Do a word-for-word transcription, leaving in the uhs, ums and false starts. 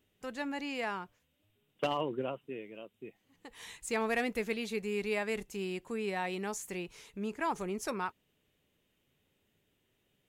Gianmaria. Ciao, grazie, grazie. Siamo veramente felici di riaverti qui ai nostri microfoni. Insomma,